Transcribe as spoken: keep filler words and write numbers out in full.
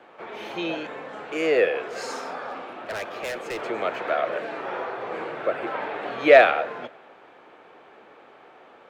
He is, and I can't say too much about it, but he, yeah.